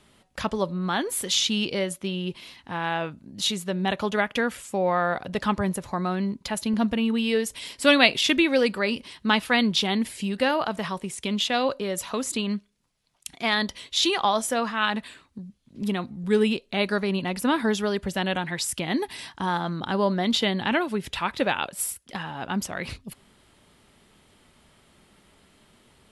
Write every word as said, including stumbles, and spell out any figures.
couple of months. She is the uh, she's the medical director for the comprehensive hormone testing company we use. So anyway, should be really great. My friend Jen Fugo of the Healthy Skin Show is hosting, and she also had you know, really aggravating eczema. Hers really presented on her skin. Um, I will mention, I don't know if we've talked about, uh, I'm sorry.